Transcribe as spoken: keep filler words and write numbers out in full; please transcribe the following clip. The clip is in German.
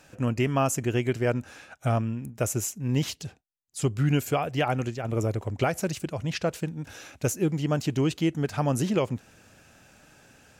nur in dem Maße geregelt werden, ähm, dass es nicht zur Bühne für die eine oder die andere Seite kommt. Gleichzeitig wird auch nicht stattfinden, dass irgendjemand hier durchgeht mit Hammer und Sichel auf dem